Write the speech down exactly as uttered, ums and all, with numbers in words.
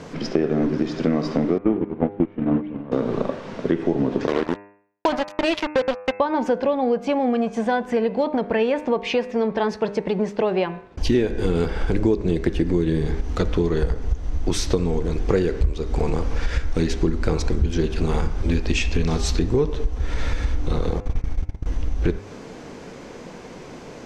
предстоят в две тысячи тринадцатом году. В любом случае нам нужно реформу эту проводить. В ходе встречи Петр Степанов затронул тему монетизации льгот на проезд в общественном транспорте Приднестровья. Те э, льготные категории, которые установлен проектом закона о республиканском бюджете на две тысячи тринадцатый год,